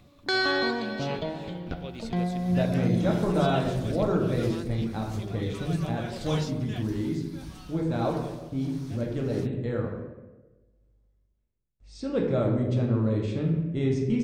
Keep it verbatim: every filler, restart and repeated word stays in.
That may jeopardize water-based paint applications at twenty degrees without heat-regulated air. Silica regeneration is easy.